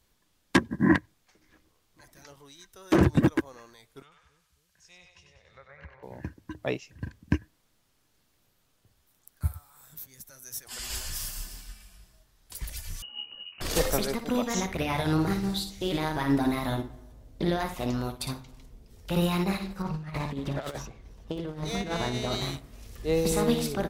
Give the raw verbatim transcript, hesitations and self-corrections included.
Están los ruiditos de tu micrófono, Necro. Sí, es que lo tengo ahí sí. Ah, fiestas decembrinas. Esta prueba la crearon humanos y la abandonaron. Lo hacen mucho. Crean algo maravilloso y luego yeah. lo abandonan. Yeah. ¿Sabéis por